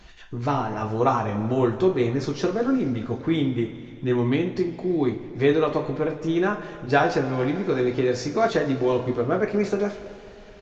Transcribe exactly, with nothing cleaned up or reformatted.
va a lavorare molto bene sul cervello limbico, quindi nel momento in cui vedo la tua copertina, già il cervello limbico deve chiedersi cosa c'è di buono qui per me, perché mi sto già